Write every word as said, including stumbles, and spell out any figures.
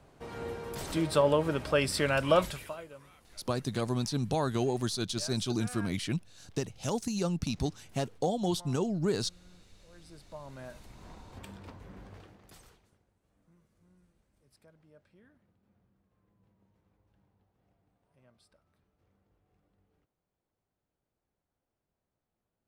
Dude's all over the place here, and I'd love to fight him. Despite the government's embargo over such essential information, that healthy young people had almost no risk. Where's this bomb at? It's got to be up here. Hey, I'm stuck.